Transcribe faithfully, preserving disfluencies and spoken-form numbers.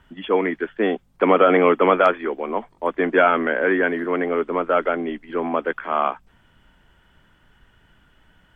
ဒီရှုံးနေတစ်ဆင့်တမတာနိုင်ငံတော်တမတာစီရောပေါ့နော်ဟောတင်ပြရမယ်အဲ့ဒီကနေပြီးတော့နိုင်ငံတော်တမတာကနေပြီးတော့မှတခါ